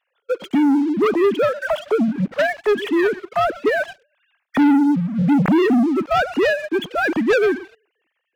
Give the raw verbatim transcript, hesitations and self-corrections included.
Practice here, the podcast. The podcast is tied together.